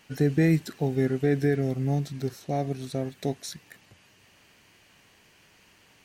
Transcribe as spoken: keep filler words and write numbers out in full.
The debate over whether or not the flowers are toxic.